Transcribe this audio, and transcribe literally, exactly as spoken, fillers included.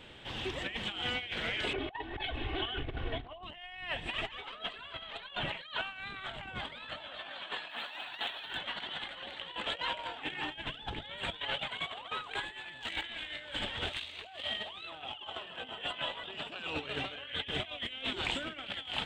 Same time. Hold hands!